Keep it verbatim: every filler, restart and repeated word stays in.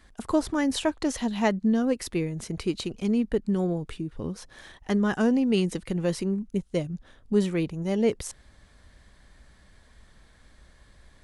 Of course, my instructors had had no experience in teaching any but normal pupils, and my only means of conversing with them was reading their lips.